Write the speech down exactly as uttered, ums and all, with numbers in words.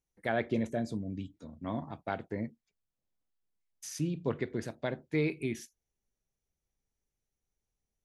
cada quien está en su mundito, ¿no? Aparte, sí, porque pues aparte es